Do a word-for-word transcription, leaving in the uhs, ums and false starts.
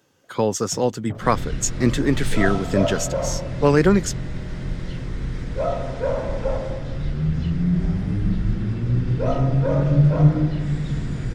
calls us all to be prophets and to interfere with injustice. While I don't expect